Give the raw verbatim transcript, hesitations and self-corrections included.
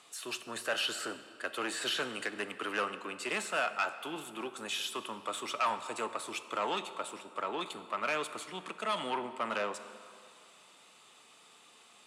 слушает мой старший сын, который совершенно никогда не проявлял никакого интереса, а тут вдруг, значит, что-то он послушал. А, он хотел послушать про Локи, послушал про Локи, ему понравилось, послушал про Карамуру, ему понравилось.